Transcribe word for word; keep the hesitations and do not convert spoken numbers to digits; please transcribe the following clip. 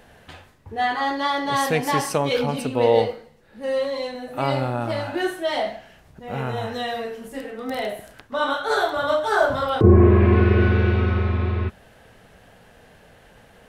Na, na, na, na, this makes na, me so uncomfortable. Uh, Will Smith. No, no, no, considerable miss. Mama, uh, mama, uh, mama.